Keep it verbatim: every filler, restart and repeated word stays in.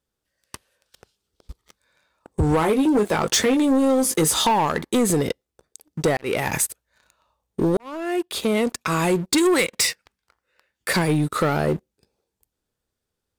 Riding without training wheels is hard, isn't it? Daddy asked. Why can't I do it? Caillou cried.